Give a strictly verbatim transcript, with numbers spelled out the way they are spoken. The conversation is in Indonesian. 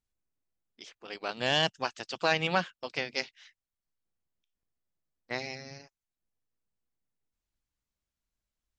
Ih, boleh banget. Wah, cocok lah ini mah. Oke, oke. Eh,